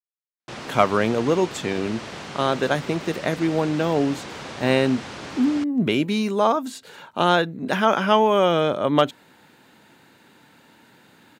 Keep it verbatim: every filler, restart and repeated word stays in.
covering a little tune uh, that I think that everyone knows and maybe loves. Uh, how how uh, much?